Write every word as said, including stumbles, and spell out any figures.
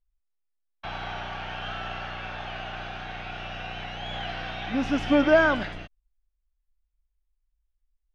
This is for them.